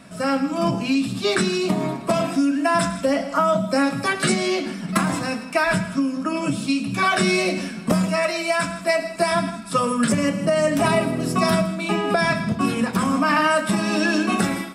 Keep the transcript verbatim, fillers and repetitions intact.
寒い日に僕らってお高き朝が来る光分かり合ってたそれでライフ